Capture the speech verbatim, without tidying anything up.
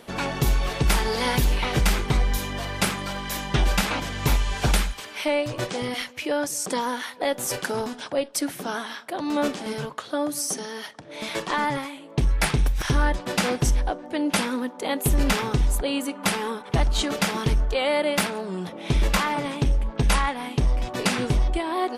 Hey there, pure star, let's go way too far. Come a little closer. I like hot looks up and down, we're dancing on sleazy ground. Bet you wanna get it on. I like, I like, you've got